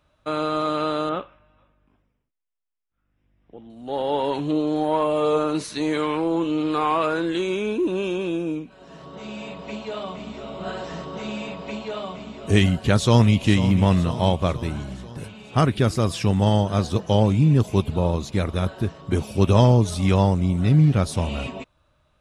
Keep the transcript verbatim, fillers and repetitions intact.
والله واسع علیم. ای کسانی که ایمان آورده اید، هر کس از شما از آیین خود بازگردد به خدا زیانی نمی رساند